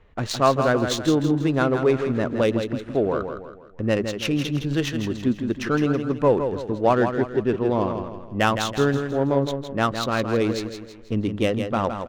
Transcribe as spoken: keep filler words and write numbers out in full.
I saw that I was still moving on away from that light as before, and that its changing position was due to the turning of the boat as the water drifted it along, now stern foremost, now sideways, and again bow